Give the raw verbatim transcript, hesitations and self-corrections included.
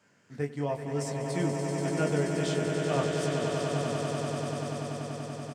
And thank you all for listening to another edition of